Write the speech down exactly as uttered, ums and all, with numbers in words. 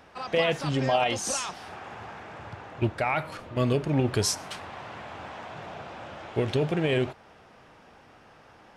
Perto demais. Lukaku mandou pro Lucas. Cortou o primeiro.